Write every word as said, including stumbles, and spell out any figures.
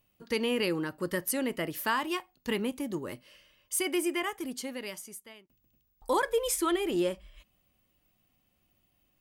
ottenere una quotazione tariffaria, premete due. Se desiderate ricevere assistenza... Ordini suonerie.